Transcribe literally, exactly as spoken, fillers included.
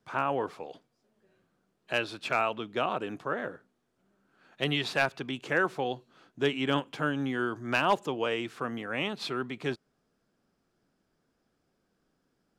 powerful as a child of God in prayer. And you just have to be careful that you don't turn your mouth away from your answer, because